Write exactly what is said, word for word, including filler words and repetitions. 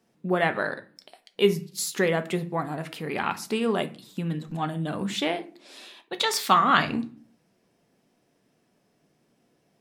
whatever is straight up just born out of curiosity. Like, humans want to know shit. Which is fine.